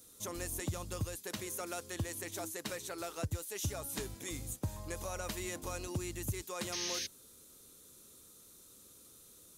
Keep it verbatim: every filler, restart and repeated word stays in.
En essayant de rester pisse à la télé, c'est chasse et pêche, à la radio c'est chiasse et pisse. N'est pas la vie épanouie du citoyen mode.